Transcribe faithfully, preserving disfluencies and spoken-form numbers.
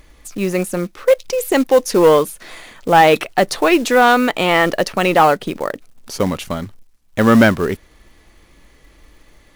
using some pretty simple tools like a toy drum and a twenty dollar keyboard. So much fun. And remember, it